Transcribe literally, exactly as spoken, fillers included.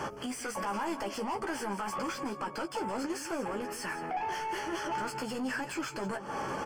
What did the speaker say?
и создавая таким образом воздушные потоки возле своего лица. Просто я не хочу, чтобы